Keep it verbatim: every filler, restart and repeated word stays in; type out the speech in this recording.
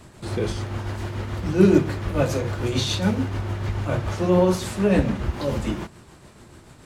Yes. Luke was a Christian, a close friend of the